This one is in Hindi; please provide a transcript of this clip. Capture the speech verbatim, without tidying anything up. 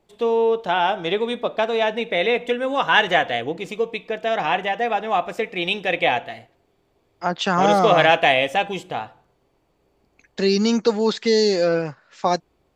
तो था, मेरे को भी पक्का तो याद नहीं। पहले एक्चुअल में वो हार जाता है, वो किसी को पिक करता है और हार जाता है, बाद में वापस से ट्रेनिंग करके आता है अच्छा और उसको हाँ। हराता है, ऐसा कुछ था। ट्रेनिंग तो वो उसके